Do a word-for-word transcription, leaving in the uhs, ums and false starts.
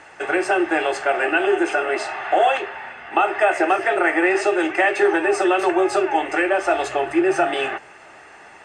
Tres ante los Cardenales de San Luis. Hoy marca, se marca el regreso del catcher venezolano Wilson Contreras a los confines amigos.